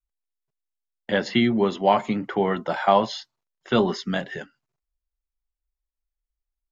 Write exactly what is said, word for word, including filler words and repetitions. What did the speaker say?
As he was walking toward the house, Phyllis met him.